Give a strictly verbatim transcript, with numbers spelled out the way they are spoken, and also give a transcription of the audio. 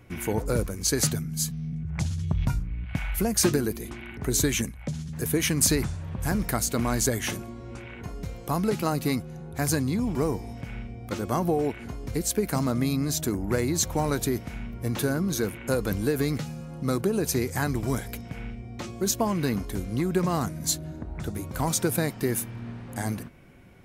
for urban systems. Flexibility, precision, efficiency and customization. Public lighting has a new role, but above all, it's become a means to raise quality in terms of urban living, mobility and work, responding to new demands to be cost-effective and